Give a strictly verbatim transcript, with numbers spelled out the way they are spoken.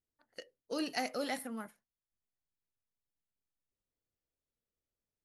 قول قول اخر مرة.